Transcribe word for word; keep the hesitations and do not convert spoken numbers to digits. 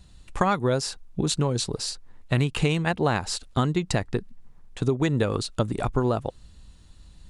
Progress was noiseless, and he came at last, undetected, to the windows of the upper level.